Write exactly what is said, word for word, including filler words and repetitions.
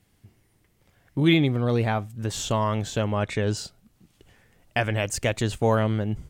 We didn't even really have the song so much as Evan had sketches for him, and